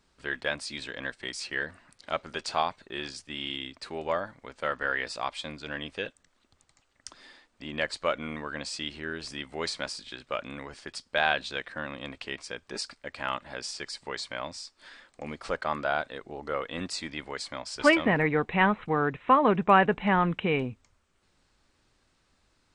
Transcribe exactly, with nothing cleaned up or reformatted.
their dense user interface here. Up at the top is the toolbar with our various options underneath it. The next button we're going to see here is the voice messages button with its badge that currently indicates that this account has six voicemails. When we click on that, it will go into the voicemail system. Please enter your password followed by the pound key.